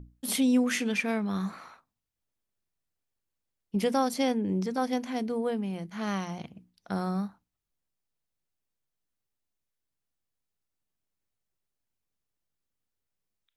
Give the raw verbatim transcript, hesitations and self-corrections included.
去医务室的事儿吗？你这道歉，你这道歉态度未免也太……嗯，